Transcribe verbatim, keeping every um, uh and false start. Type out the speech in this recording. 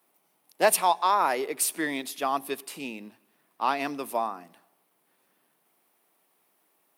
That's how I experience John fifteen, I am the vine.